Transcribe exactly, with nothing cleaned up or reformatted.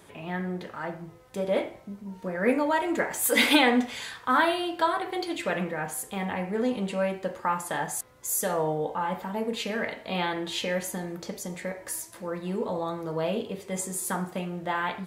and I did it wearing a wedding dress. And I got a vintage wedding dress and I really enjoyed the process. So I thought I would share it and share some tips and tricks for you along the way if this is something that